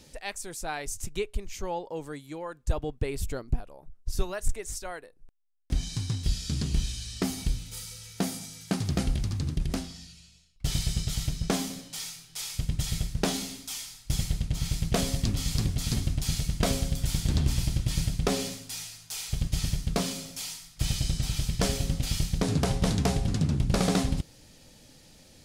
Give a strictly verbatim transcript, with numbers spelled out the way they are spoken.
exercise to get control over your double bass drum pedal. So let's get started.